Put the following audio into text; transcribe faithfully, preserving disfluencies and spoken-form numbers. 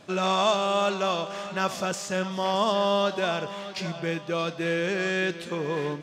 لالا نفس مادر کی به داده تو